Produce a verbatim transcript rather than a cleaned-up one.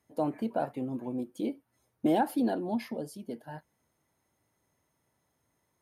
tenté par de nombreux métiers, mais a finalement choisi d'être artiste.